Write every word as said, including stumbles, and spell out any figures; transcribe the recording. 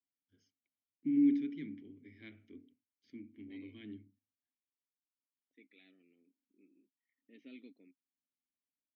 Mucho tiempo, es harto. Son como dos Sí, años. sí, claro, no. mm, Es algo complejo.